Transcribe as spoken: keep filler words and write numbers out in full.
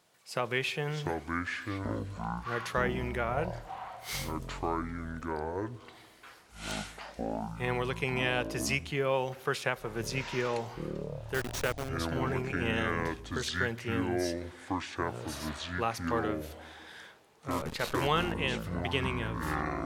Salvation, Salvation, our triune God, our triune God. And we're looking at Ezekiel, first half of Ezekiel thirty-seven this morning, and First Corinthians, first half of Ezekiel, last part of uh, chapter one, and from the beginning of